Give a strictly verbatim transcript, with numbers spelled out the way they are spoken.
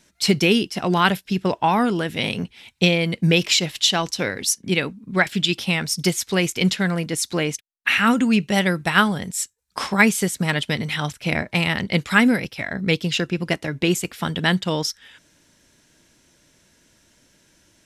to date, a lot of people are living in makeshift shelters, you know, refugee camps, displaced, internally displaced. How do we better balance crisis management in healthcare and in primary care, making sure people get their basic fundamentals